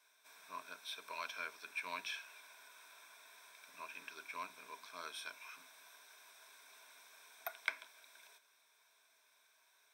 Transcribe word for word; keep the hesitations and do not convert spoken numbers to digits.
Right, that's a bite over the joint, but not into the joint, but we'll close that one.